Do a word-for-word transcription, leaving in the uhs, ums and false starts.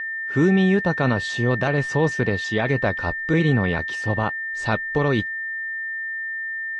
風味豊かな塩だれソースで仕上げたカップ入りの焼きそば、札幌一